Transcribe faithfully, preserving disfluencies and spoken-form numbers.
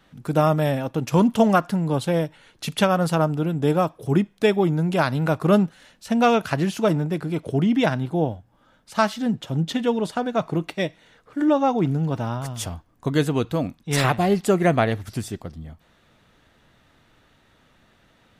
그 다음에 어떤 전통 같은 것에 집착하는 사람들은 내가 고립되고 있는 게 아닌가 그런 생각을 가질 수가 있는데 그게 고립이 아니고 사실은 전체적으로 사회가 그렇게 흘러가고 있는 거다. 그렇죠. 거기에서 보통 예. 자발적이란 말이 붙을 수 있거든요.